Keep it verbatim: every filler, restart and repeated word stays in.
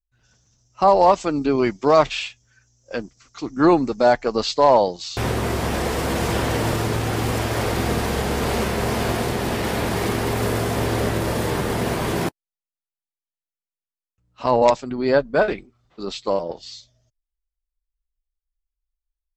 How often do we brush and groom the back of the stalls? How often do we add bedding to the stalls?